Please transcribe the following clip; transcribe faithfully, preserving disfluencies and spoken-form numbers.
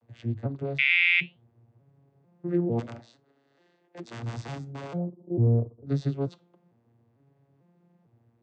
If you come to us, reward us. It's awesome. This is what's